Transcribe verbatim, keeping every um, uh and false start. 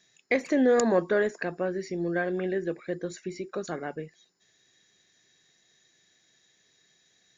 Este nuevo motor es capaz de simular miles de objetos físicos a la vez.